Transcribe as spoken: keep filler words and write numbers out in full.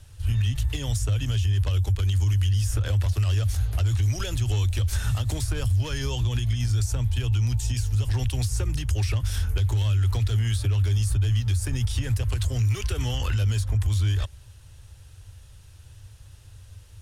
public et en salle, imaginé par la compagnie Volubilis et en partenariat avec le Moulin du Roc. Un concert voix et orgue dans l'église Saint-Pierre de Moutsis sous Argenton samedi prochain. La chorale Cantamus et l'organiste David Sénéquier interpréteront notamment la messe composée